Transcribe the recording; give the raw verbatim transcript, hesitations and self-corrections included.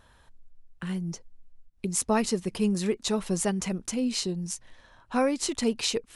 and, in spite of the king's rich offers and temptations, hurried to take ship